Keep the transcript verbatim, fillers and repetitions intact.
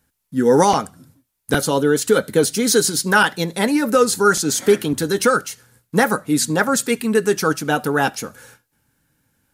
you are wrong. That's all there is to it, because Jesus is not in any of those verses speaking to the church. Never. He's never speaking to the church about the rapture.